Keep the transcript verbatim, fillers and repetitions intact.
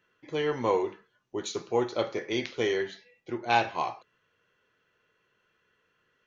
Multiplayer mode, which supports up to eight players through Ad Hoc.